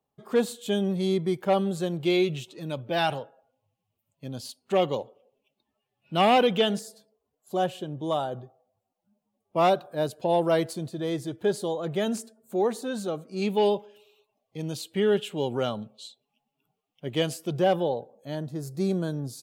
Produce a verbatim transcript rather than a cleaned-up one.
Christian, he becomes engaged in a battle, in a struggle, not against flesh and blood, but, as Paul writes in today's epistle, against forces of evil in the spiritual realms, against the devil and his demons